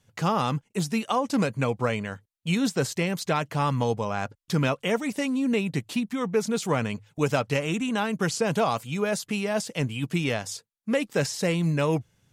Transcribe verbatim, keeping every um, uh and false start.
Com is the ultimate no-brainer. Use the Stamps dot com mobile app to mail everything you need to keep your business running with up to eighty-nine percent off U S P S and U P S. Make the same no